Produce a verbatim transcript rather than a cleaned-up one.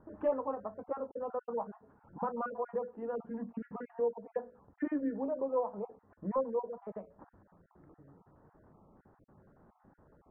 kenn ku ne parce que kenn ku ne doon wax ne man maa koy def ci naan suñu kilifa yi ñoo ko fi def fii bi bu la bëgg a wax ne ñoom ñoo ko fi teg